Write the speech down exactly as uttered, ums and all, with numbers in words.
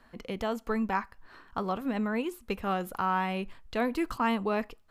It, it does bring back a lot of memories because I don't do client work